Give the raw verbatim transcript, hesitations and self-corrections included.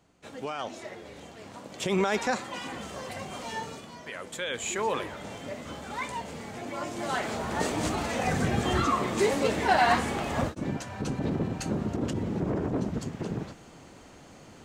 Well, Kingmaker? B O two, surely.